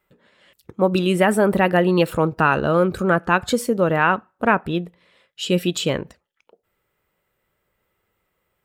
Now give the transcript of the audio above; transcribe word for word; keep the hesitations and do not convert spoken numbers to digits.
Mobilizează întreaga linie frontală într-un atac ce se dorea rapid și eficient.